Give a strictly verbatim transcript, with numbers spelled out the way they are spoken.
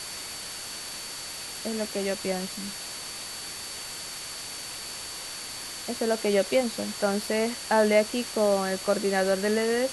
Es lo que yo pienso. Eso es lo que yo pienso. Entonces hablé aquí con el coordinador del E D